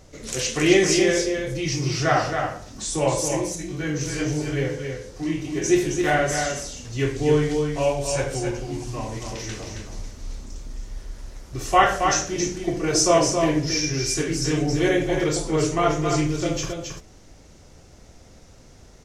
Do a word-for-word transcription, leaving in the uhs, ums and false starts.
A experiência diz-nos já que só assim podemos desenvolver políticas eficazes de apoio ao setor económico regional. De facto, o espírito de cooperação que temos sabido desenvolver encontra-se plasmado nas importantes